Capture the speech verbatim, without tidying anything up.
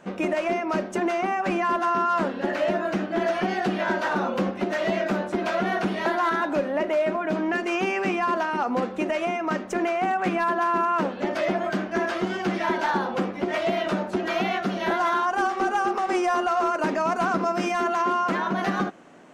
కిదయే మచ్చునే ఉయ్యాల గుల్ల దేవుడు ఉన్నది ఉయ్యాల మొక్కిదయే మచ్చునే ఉయ్యాల రామ రామ ఉయ్యాలో రఘవ రామ ఉయ్యాల